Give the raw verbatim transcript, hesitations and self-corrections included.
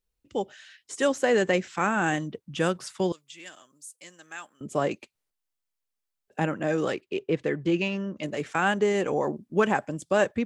people still say that they find jugs full of gems in the mountains. Like, I don't know, like if they're digging and they find it or what happens, but people